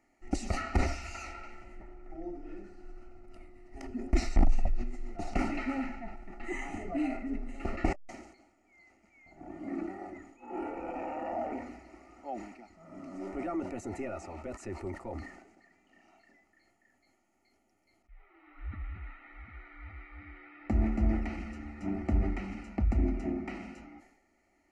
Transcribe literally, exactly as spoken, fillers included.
Oh my God. Programmet presenteras av Betsay punkt com.